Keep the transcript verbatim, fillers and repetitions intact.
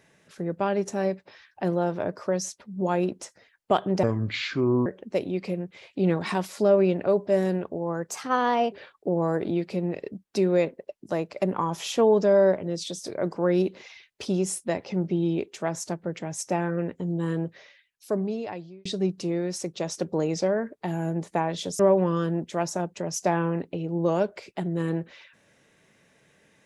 for your body type. I love a crisp white button down shirt that you can, you know, have flowy and open, or tie, or you can do it like an off shoulder, and it's just a great piece that can be dressed up or dressed down. And then for me, I usually do suggest a blazer, and that is just throw on, dress up, dress down, a look, and then